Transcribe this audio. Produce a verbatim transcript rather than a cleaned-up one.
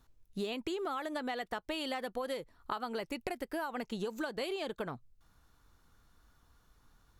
என் team ஆளுங்க மேல தப்பே இல்லாத போது அவங்கள திட்டுறதுக்கு அவனுக்கு எவ்ளோ தைரியம் இருக்கணும்?